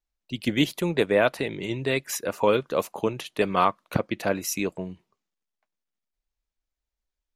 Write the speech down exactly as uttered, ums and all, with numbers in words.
Die Gewichtung der Werte im Index erfolgt aufgrund der Marktkapitalisierung.